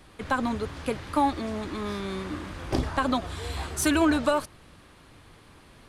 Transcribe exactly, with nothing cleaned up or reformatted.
Pardon, de quel camp on, on... Pardon, selon le bord.